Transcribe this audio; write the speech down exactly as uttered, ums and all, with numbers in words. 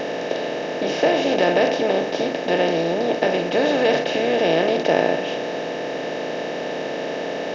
Il s'agit d'un bâtiment type de la ligne avec deux ouvertures et un étage.